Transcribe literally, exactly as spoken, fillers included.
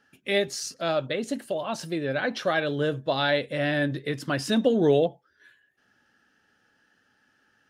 It's a basic philosophy that I try to live by, and it's my simple rule.